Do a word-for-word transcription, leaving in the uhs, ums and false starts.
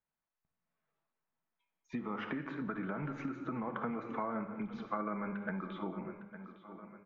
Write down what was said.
Sie war stets über die Landesliste Nordrhein-Westfalen ins Parlament eingezogen.